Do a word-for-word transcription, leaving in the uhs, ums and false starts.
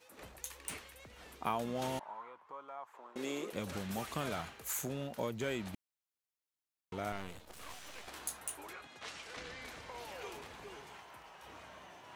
Àwọn ọ̀rẹ́ Tọ́lá fún ní ẹ̀bùn mọ́kànlá fún ọjọ́ ìbí rẹ̀.